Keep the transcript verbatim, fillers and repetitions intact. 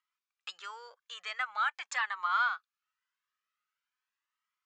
ஐயோ, இது என்ன மாட்டுச்சாணமா?